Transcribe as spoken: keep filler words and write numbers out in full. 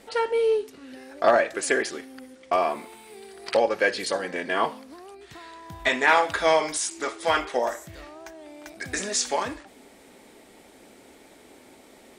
Johnny. All right, but seriously, um, all the veggies are in there now. And now comes the fun part. Isn't this fun?